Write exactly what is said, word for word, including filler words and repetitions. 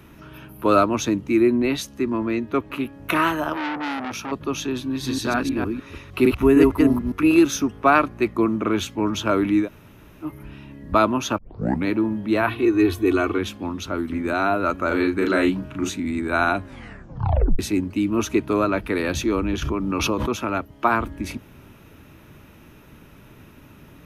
podamos sentir en este momento que cada uno de nosotros es necesario, que puede cumplir su parte con responsabilidad, ¿no? Vamos a poner un viaje desde la responsabilidad a través de la inclusividad. Sentimos que toda la creación es con nosotros a la participación.